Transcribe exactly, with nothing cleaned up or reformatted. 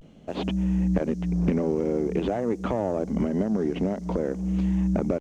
And it, you know, uh, as I recall, I, my memory is not clear, uh, but